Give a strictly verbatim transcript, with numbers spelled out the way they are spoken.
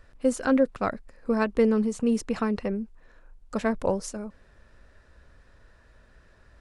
His underclerk, who had been on his knees behind him, got up also.